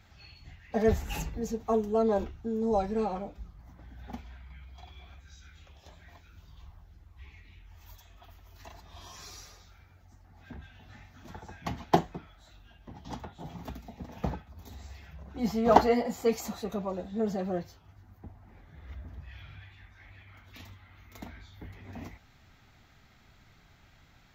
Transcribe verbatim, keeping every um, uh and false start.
Eller speciellt alla, men några av dem. Just det, jag har sex också klart nu, hur du säger förut.